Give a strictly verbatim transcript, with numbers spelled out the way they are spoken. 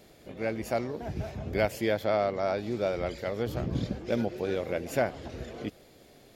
Realizarlo, gracias a la ayuda de la alcaldesa, lo hemos podido realizar.